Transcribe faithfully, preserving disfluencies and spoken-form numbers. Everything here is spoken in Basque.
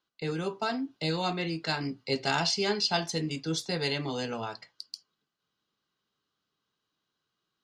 Europan, Hego Amerikan eta Asian saltzen dituzte bere modeloak.